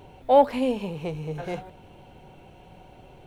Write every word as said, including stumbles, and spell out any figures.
โอเค